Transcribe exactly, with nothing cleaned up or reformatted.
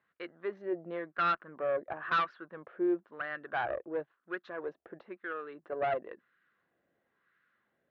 It visited near Gothenburg a house with improved land about it, with which I was particularly delighted.